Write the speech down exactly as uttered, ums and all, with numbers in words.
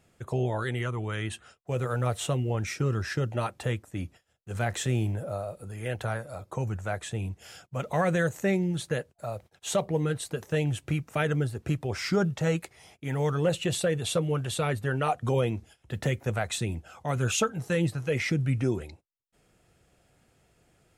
or any other ways, whether or not someone should or should not take the the vaccine, uh, the anti-COVID vaccine. But are there things that, uh, supplements, that things, pe- vitamins that people should take in order, let's just say that someone decides they're not going to take the vaccine. Are there certain things that they should be doing?